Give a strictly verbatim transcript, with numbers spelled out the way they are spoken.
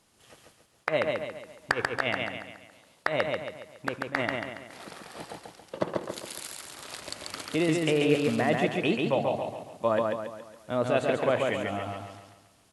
Ed McMahon. Ed McMahon. It is a magic eight ball, but uh, let's ask a question. Uh,